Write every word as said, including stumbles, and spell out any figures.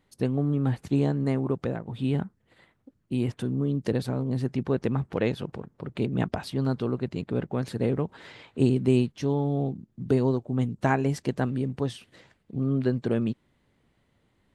Tengo mi maestría en neuropedagogía y estoy muy interesado en ese tipo de temas por eso, por- porque me apasiona todo lo que tiene que ver con el cerebro. Eh, de hecho, veo documentales que también, pues, mm, dentro de mi